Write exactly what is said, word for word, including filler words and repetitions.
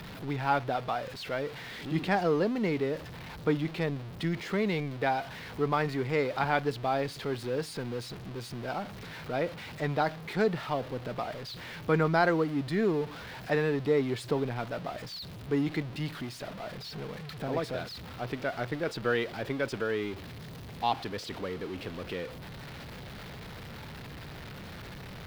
we have that bias, right? Mm. You can't eliminate it, but you can do training that reminds you, hey, I have this bias towards this and this, this and that, right? And that could help with the bias. But no matter what you do, at the end of the day, you're still gonna have that bias. But you could decrease that bias in a way. That I like sense. that. I think that I think that's a very I think that's a very optimistic way that we can look at